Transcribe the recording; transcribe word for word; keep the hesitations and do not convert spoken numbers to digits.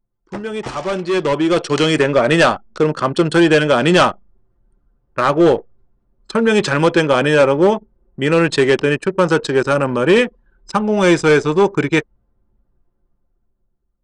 분명히 답안지의 너비가 조정이 된 거 아니냐? 그럼 감점 처리되는 거 아니냐? 라고 설명이 잘못된 거 아니냐라고 민원을 제기했더니 출판사 측에서 하는 말이 상공회의소에서도 그렇게